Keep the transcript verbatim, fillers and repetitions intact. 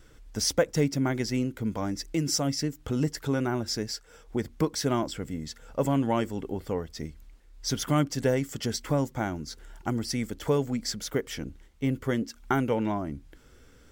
The Spectator magazine combines incisive political analysis with books and arts reviews of unrivalled authority. Subscribe today for just twelve pounds and receive a twelve-week subscription in print and online.